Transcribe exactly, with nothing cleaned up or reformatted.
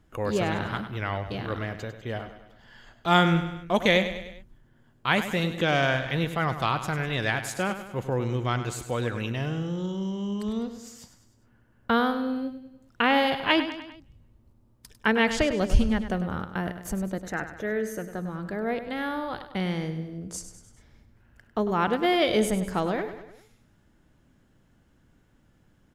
course, yeah. you know, yeah. romantic. Yeah. Um, okay. I think, uh, any final thoughts on any of that stuff before we move on to spoilerinos? Um, I, I, I'm actually looking at the at some of the chapters of the manga right now, and a lot of it is in color.